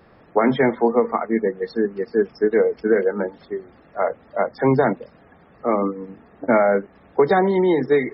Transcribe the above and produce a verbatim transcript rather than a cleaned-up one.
完全符合法律的，也是也是值得值得人们去呃呃称赞的。嗯呃，国家秘密这